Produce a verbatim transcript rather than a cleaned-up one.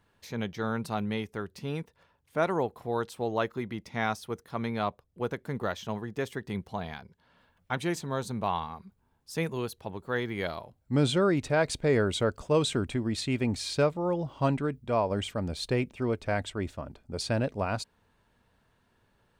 Adjourns on May thirteenth. Federal courts will likely be tasked with coming up with a congressional redistricting plan. I'm Jason Rosenbaum, Saint Louis Public Radio. Missouri taxpayers are closer to receiving several hundred dollars from the state through a tax refund. The Senate last